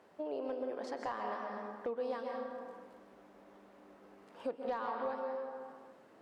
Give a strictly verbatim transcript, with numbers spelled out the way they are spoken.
พรุ่งนี้มันเป็นราชการนะรู้หรือยังหยุดยาวด้วย